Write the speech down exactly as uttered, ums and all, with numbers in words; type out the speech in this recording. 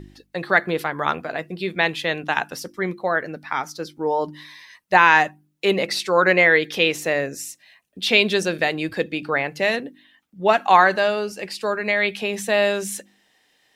and correct me if I'm wrong, but I think you've mentioned that the Supreme Court in the past has ruled that in extraordinary cases, changes of venue could be granted. What are those extraordinary cases?